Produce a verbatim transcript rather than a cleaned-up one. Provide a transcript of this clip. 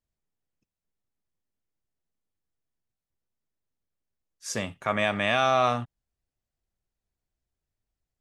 Sim, Kamehameha.